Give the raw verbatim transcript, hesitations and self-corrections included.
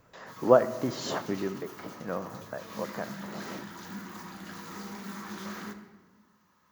What dish will you make? You know, like what kind of dish?